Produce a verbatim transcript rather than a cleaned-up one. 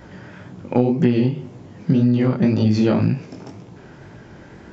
Obey, Minyo, and Ezion.